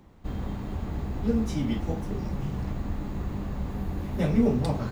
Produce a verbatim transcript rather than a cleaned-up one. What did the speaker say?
เรื่องชีวิตพวกผมอย่างที่ผมบอกอะ